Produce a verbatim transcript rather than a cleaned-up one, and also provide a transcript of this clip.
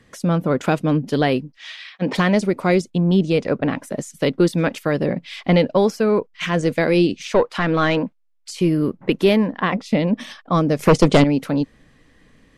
six month or twelve month delay. And Planes requires immediate open access. So it goes much further. And it also has a very short timeline to begin action on the first of January twenty twenty.